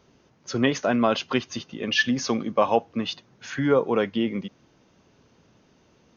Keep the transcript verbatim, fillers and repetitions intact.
Zunächst einmal spricht sich die Entschließung überhaupt nicht für oder gegen die